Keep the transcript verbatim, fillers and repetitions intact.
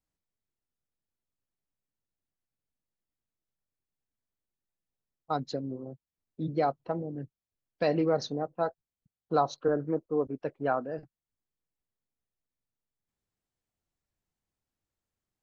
हाँ जम्मू में याद था मैंने, पहली बार सुना था क्लास ट्वेल्व में, तो अभी तक याद है।